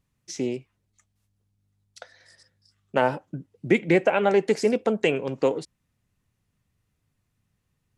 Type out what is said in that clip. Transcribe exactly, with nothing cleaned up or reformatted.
sih. Nah, big data analytics ini penting untuk